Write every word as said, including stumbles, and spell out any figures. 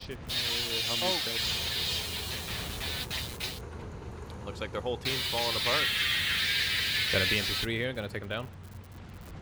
Shit, uh, oh. Looks like their whole team's falling apart. Got a B M P three here, gonna take him down.